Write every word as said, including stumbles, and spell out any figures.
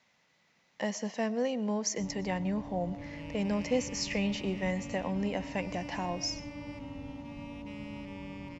As the family moves into their new home, they notice strange events that only affect their tiles.